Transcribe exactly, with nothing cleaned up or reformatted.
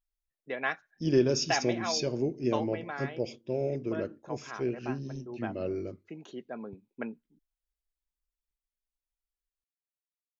เดี๋ยวนะ Il est แต่ l'assistant ไม่ du เอา cerveau et un โต๊ะไม้ membre ไม้ important เม de เปิ la ลขาวๆได้ปะมัน confrérie ดู du แบบ mal. สิ้นคิดอะมึงมัน